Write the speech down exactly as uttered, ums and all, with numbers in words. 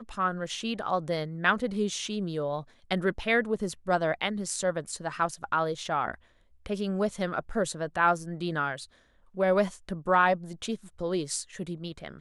Thereupon Rashid al-Din mounted his she-mule and repaired with his brother and his servants to the house of Ali Shar, taking with him a purse of a thousand dinars, wherewith to bribe the chief of police should he meet him.